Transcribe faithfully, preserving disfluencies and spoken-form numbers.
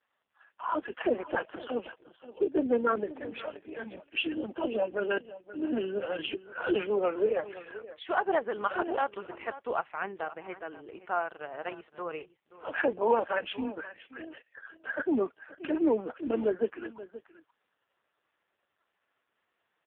هذا كيف تعتصر إذا ما عملت مش عارف يعني مش نطلع البلد من الهجور الرئة. شو أبرز المحطات اللي بتحب توقف عندها بهذا الإطار رئيس دوري؟ أحب أوقف عن شيء كأنه كأنه من ذكر